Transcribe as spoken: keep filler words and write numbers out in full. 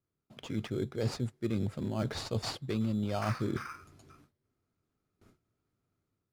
due to aggressive bidding from Microsoft's Bing and Yahoo.